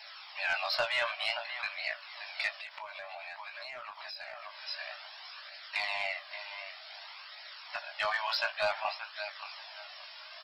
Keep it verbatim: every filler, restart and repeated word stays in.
Mira, no sabían bien, bien qué tipo de demonio tenía o lo que sea, lo que sea. Eh, yo vivo cerca de la frontera.